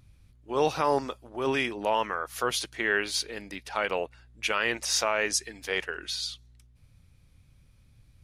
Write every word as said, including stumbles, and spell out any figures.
Wilhelm "Willy" Laumer first appears in the title "Giant Size Invaders".